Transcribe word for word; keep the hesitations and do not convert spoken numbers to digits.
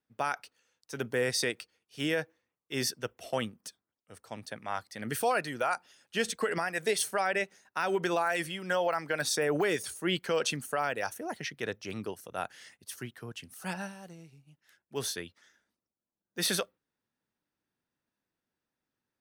back to the basic. Here is the point of content marketing. And before I do that, just a quick reminder, this Friday, I will be live. You know what I'm going to say with Free Coaching Friday. I feel like I should get a jingle for that. It's Free Coaching Friday. We'll see. This is